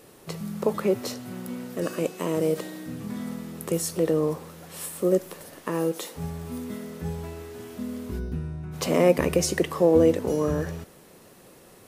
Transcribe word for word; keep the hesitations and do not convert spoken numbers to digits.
pocket, and I added this little flip out tag, I guess you could call it, or